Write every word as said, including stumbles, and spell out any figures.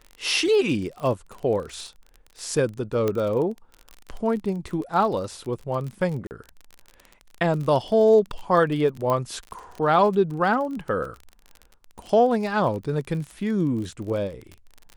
"She, of course," said the Dodo, pointing to Alice with one finger. And the whole party at once crowded round her, calling out in a confused way,